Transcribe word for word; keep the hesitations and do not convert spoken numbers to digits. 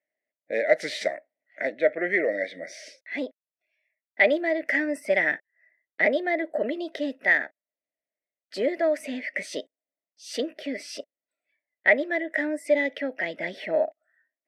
えー、あつしさん。はい、じゃあプロフィールお願いします。はい。アニマルカウンセラー、アニマルコミュニケーター、柔道整復師、鍼灸師、アニマルカウンセラー協会代表、